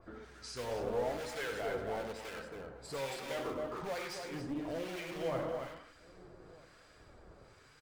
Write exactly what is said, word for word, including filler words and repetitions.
So we're almost there, guys. We're almost there. So remember, Christ is the only one